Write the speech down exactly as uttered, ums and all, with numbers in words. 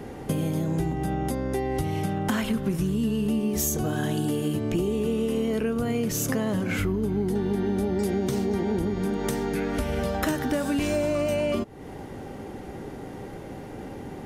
О любви своей первой скажу, когда в лет